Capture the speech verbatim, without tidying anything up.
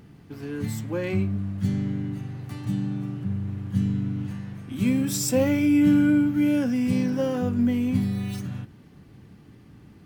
this way. You say you really love me.